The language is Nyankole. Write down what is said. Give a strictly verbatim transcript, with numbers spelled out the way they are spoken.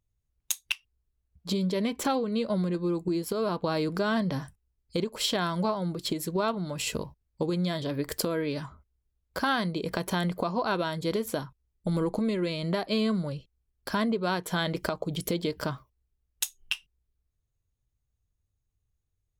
Jinja n'etawuni omuri burugwa-izooba bwa Uganda erikushangwa omu bukiizi bwa bumosho obw'enyanja Victoria kandi ekatandikwaho abangyereza omu rukumi rwenda emwe kandi batandika kugitegyeka.